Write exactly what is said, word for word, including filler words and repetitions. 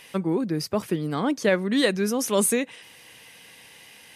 Go de sport féminin qui a voulu il y a deux ans se lancer